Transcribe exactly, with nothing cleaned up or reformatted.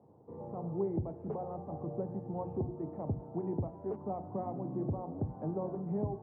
Some way, but you balance some, cause plenty small shows they come. When they back strip club crowd, when you bump, and Lauren Hill.